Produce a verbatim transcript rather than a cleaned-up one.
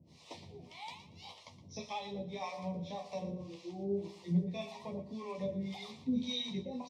sekali lagi armor shutter dulu diberikan kepada Kuro dari Iki gitu kan